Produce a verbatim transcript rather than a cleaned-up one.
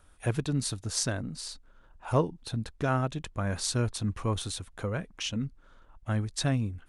evidence of the sense, helped and guarded by a certain process of correction, I retain.